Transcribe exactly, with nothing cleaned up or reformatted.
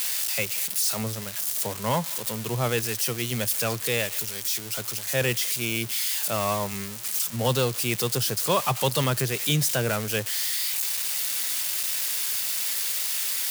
hej, samozrejme porno. Potom druhá vec je, čo vidíme v telke, akože, či už akože herečky, um, modelky, toto všetko. A potom akože Instagram, že